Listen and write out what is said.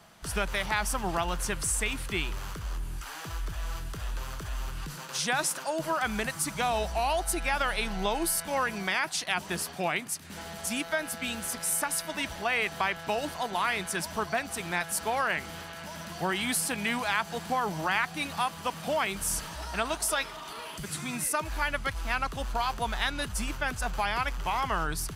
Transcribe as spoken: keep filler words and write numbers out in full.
so that they have some relative safety. Just over a minute to go. Altogether, a low-scoring match at this point. Defense being successfully played by both alliances, preventing that scoring. We're used to New Apple Core racking up the points, and it looks like between some kind of mechanical problem and the defense of Bionic Bombers,